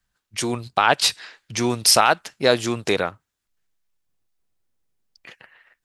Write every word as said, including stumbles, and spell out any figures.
जून पांच, जून सात या जून तेरह?